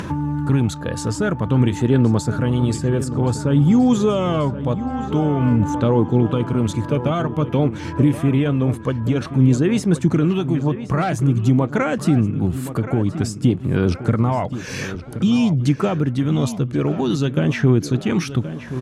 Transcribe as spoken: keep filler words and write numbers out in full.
Крымская ССР, потом референдум о сохранении Советского Союза, потом второй Курултай крымских татар, потом референдум в поддержку независимости Украины. Ну, такой вот праздник демократии в какой-то степени, даже карнавал. И декабрь девяносто первого года заканчивается тем, что